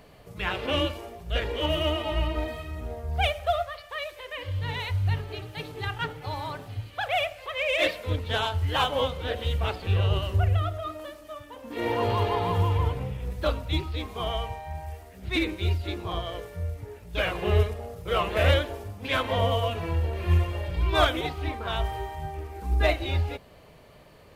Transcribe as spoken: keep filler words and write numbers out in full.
Me hablas de tú. Sin duda estáis de mente, perdisteis la razón. Salid, salid. Escucha la voz de mi pasión. La voz de tu pasión. Tontísimo, finísimo. Te juro que es mi amor. Monísima, bellísima.